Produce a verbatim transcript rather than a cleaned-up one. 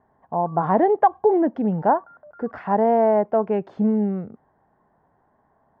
어, 마른 떡국 느낌인가? 그 가래떡에 김